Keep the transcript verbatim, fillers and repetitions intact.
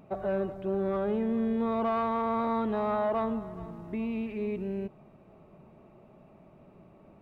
عمران ربي إن